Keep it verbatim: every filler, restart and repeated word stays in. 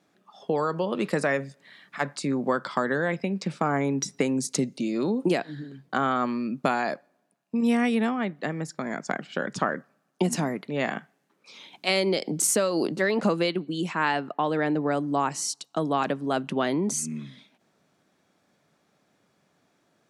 horrible because I've had to work harder, I think, to find things to do. Yeah. Mm-hmm. Um, but yeah, you know, I, I miss going outside for sure. It's hard. It's hard. Yeah. And so during COVID, we have all around the world lost a lot of loved ones. Mm.